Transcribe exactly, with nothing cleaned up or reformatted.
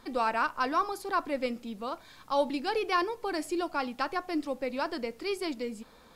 Doara a luat măsura preventivă a obligării de a nu părăsi localitatea pentru o perioadă de treizeci de zile.